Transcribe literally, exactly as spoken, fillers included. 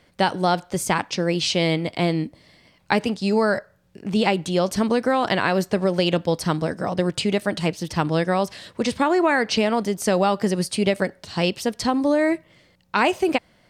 that loved the saturation. And I think you were the ideal Tumblr girl and I was the relatable Tumblr girl. There were two different types of Tumblr girls, which is probably why our channel did so well, because it was two different types of Tumblr. I think